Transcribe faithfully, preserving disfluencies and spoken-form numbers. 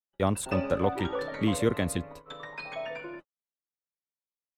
Ants Gunter Lokilt, Liis Jürgensilt.